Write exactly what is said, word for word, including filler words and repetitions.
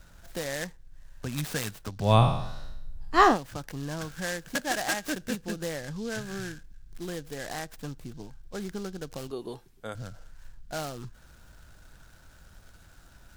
there. But you say it's the block. I don't fucking know, Kirk. You gotta ask the people there. Whoever lived there, ask them people. Or you can look it up on Google. Uh-huh. Um...